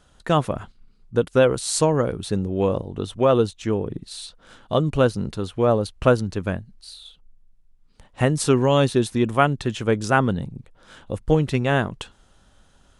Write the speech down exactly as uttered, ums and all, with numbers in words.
Discover that there are sorrows in the world as well as joys, unpleasant as well as pleasant events. Hence arises the advantage of examining, of pointing out,